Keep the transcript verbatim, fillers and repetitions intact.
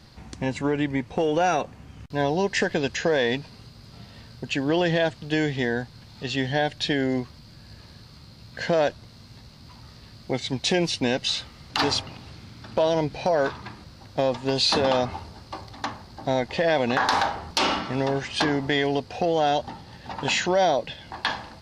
and it's ready to be pulled out. Now, a little trick of the trade, what you really have to do here is you have to cut with some tin snips this bottom part of this uh, uh, cabinet in order to be able to pull out the shroud.